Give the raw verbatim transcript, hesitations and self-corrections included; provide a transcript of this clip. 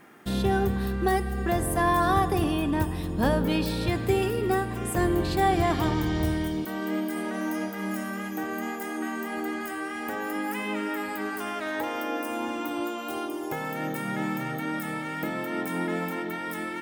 मत्प्रसादेन भविष्यति न संशयः।